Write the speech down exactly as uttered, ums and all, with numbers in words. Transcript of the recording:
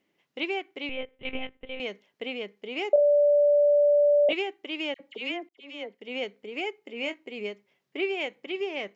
Привет, привет, привет, привет, привет, привет. Привет, привет, привет, привет, привет, привет, привет, привет. Привет, привет.